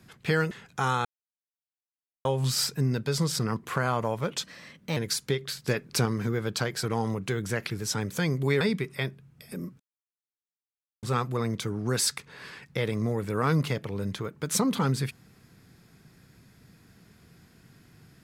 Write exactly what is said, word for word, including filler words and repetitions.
Parents are themselves in the business and are proud of it and expect that um, whoever takes it on would do exactly the same thing. Where maybe and, and aren't willing to risk adding more of their own capital into it. But sometimes if